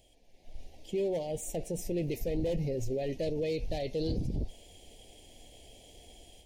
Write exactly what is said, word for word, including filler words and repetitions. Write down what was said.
Cuevas successfully defended his welterweight title